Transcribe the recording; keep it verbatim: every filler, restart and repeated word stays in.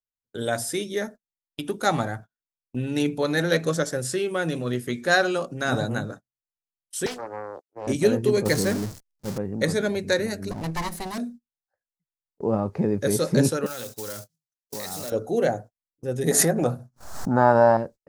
la silla y tu cámara. Ni ponerle cosas encima, ni modificarlo, nada, Ajá. nada. Sí, Bueno, me y yo lo parece tuve que hacer. imposible. Me parece Esa era mi imposible, tarea, cla- mi sinceramente. tarea final. Wow, qué Eso, difícil. eso era una locura. Es una Wow. locura, te estoy diciendo. Nada,